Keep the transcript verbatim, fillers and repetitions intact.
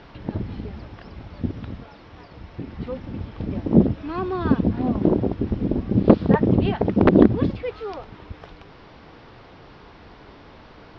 Чего тебе? Мама! Так тебе? Я кушать хочу.